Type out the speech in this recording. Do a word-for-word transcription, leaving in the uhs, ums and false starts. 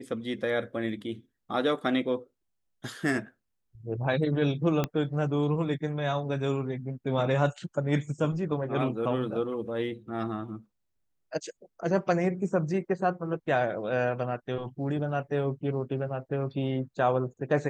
सब्जी तैयार पनीर की। आ जाओ खाने को। भाई बिल्कुल, अब तो इतना दूर हूँ लेकिन मैं आऊंगा जरूर एक दिन, तुम्हारे हाथ की पनीर की सब्जी तो मैं हाँ जरूर जरूर खाऊंगा। जरूर भाई, हाँ हाँ हाँ। अच्छा अच्छा, पनीर की सब्जी के साथ मतलब क्या अ, बनाते हो? पूड़ी बनाते हो कि रोटी बनाते हो कि चावल से, कैसे